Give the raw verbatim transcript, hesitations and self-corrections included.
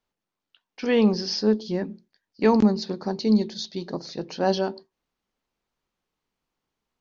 During the third year, the omens will continue to speak of your treasure.